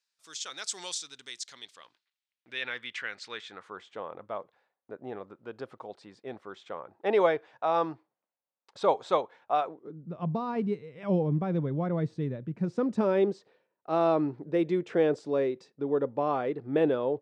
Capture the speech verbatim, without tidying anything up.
First John. That's where most of the debate's coming from. The N I V translation of First John, about the, you know the, the difficulties in First John. Anyway, um, so so uh, abide. Oh, and by the way, why do I say that? Because sometimes um, they do translate the word abide, meno,